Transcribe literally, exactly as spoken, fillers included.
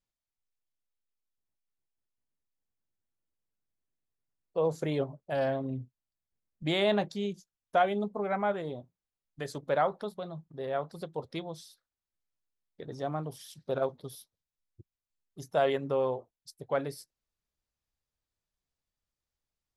Todo frío. Em, bien, aquí estaba viendo un programa de, de superautos, bueno, de autos deportivos, que les llaman los superautos. Y estaba viendo este, cuáles.